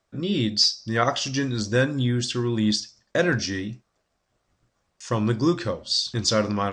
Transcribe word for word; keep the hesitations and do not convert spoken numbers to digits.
needs, the oxygen is then used to release energy from the glucose inside of the mitochondria.